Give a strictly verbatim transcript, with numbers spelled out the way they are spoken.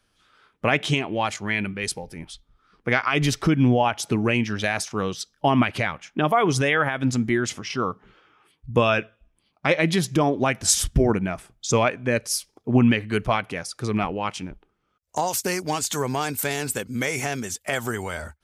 But I can't watch random baseball teams. Like, I, I just couldn't watch the Rangers Astros on my couch. Now, if I was there having some beers, for sure. But I, I just don't like the sport enough. So I that's wouldn't make a good podcast because I'm not watching it. Allstate wants to remind fans that mayhem is everywhere,